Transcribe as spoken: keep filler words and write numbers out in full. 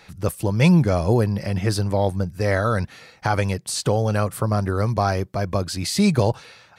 the Flamingo and, and his involvement there and having it stolen out from under him by, by Bugsy Siegel.